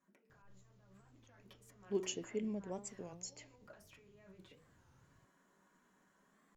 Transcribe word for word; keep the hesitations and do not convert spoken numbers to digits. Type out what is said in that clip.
лучшие фильмы двадцать двадцать